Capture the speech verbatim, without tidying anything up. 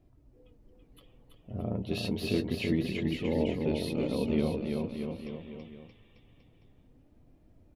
Uh, just some circuitry to control this uh, L D O.